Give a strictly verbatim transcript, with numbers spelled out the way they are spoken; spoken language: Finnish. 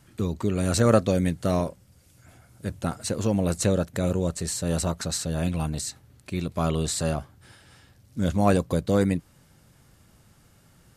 Joo, kyllä. Ja seuratoimintaa, että se, suomalaiset seurat käy Ruotsissa ja Saksassa ja Englannissa kilpailuissa ja myös maajoukkojen toiminta.